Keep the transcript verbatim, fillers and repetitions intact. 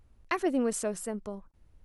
Everything was so simple.